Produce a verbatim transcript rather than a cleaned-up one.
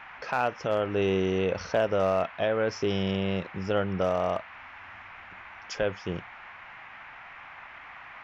Cattley had everything than the trapping.